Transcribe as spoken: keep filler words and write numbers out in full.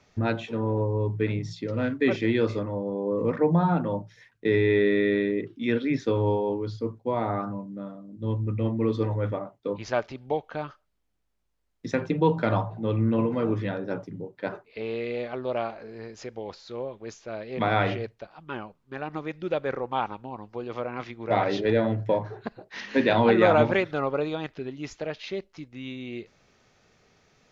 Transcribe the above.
Immagino benissimo. No, invece io sono romano e il riso, questo qua, non, non- non me lo sono mai I fatto. saltimbocca? I salti in bocca no, non, non l'ho mai cucinato i salti in bocca. E allora, eh, se posso, questa è una Vai, ricetta. Ah, ma no, me l'hanno venduta per romana, mo non voglio fare una vai, figuraccia. vediamo un po'. Vediamo, Allora, vediamo. prendono praticamente degli straccetti di